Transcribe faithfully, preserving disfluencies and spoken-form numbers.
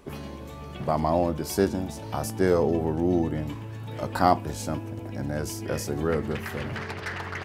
By my own decisions, I still overruled and accomplished something, and that's, that's a real good feeling.